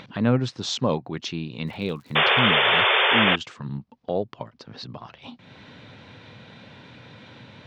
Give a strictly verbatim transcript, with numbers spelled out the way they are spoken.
I noticed the smoke, which he inhaled continually, oozed from all parts of his body.